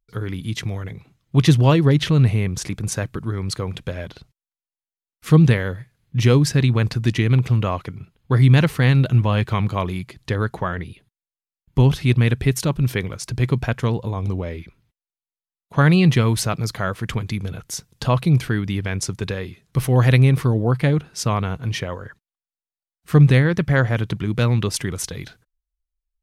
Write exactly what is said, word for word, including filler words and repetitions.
early each morning, which is why Rachel and him sleep in separate rooms going to bed. From there, Joe said he went to the gym in Clondalkin, where he met a friend and Viacom colleague, Derek Quarney. But he had made a pit stop in Finglas to pick up petrol along the way. Quarney and Joe sat in his car for twenty minutes, talking through the events of the day, before heading in for a workout, sauna and shower. From there, the pair headed to Bluebell Industrial Estate.